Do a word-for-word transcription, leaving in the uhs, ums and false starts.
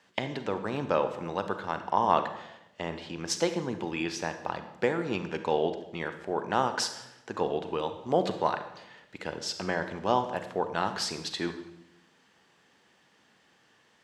end of the rainbow from the leprechaun Og, and he mistakenly believes that by burying the gold near Fort Knox, the gold will multiply, because American wealth at Fort Knox seems to